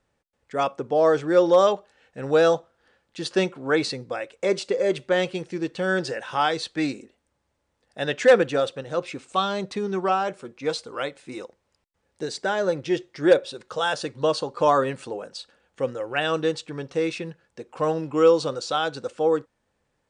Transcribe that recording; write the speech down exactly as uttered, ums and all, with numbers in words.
Drop the bars real low, and well, just think racing bike, edge-to-edge banking through the turns at high speed. And the trim adjustment helps you fine-tune the ride for just the right feel. The styling just drips of classic muscle car influence, from the round instrumentation, the chrome grills on the sides of the forward,